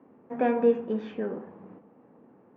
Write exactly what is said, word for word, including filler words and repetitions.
understand this issue